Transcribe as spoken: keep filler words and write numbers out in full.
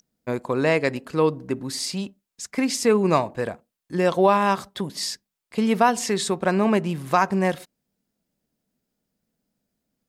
collega di Claude Debussy, scrisse un'opera, Le Roi Artus, che gli valse il soprannome di Wagner